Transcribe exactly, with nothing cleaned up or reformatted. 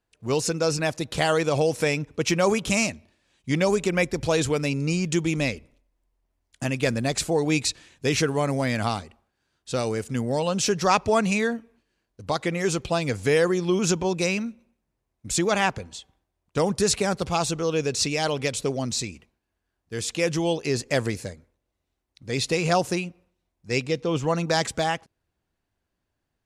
Wilson doesn't have to carry the whole thing, but you know he can. You know he can make the plays when they need to be made. And again, the next four weeks, they should run away and hide. So if New Orleans should drop one here, the Buccaneers are playing a very losable game. See what happens. Don't discount the possibility that Seattle gets the one seed. Their schedule is everything. They stay healthy. They get those running backs back.